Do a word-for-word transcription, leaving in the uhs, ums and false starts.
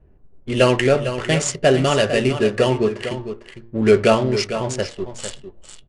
Il englobe principalement la vallée de Gangotri, où le Gange prend sa source.